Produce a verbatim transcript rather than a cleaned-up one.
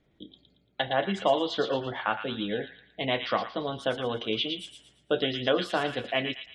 I've had these followers for over half a year, and I've dropped them on several occasions, but there's no signs of any